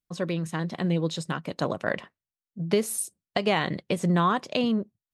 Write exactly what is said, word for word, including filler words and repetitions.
are being sent and they will just not get delivered. This, again, is not a